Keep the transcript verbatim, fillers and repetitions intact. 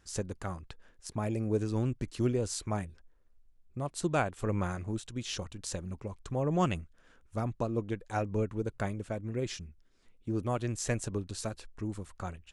said the Count, smiling with his own peculiar smile. "Not so bad for a man who's to be shot at seven o'clock tomorrow morning." Vampa looked at Albert with a kind of admiration. He was not insensible to such proof of courage.